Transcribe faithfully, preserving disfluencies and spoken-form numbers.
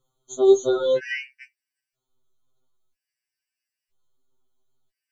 So sorry.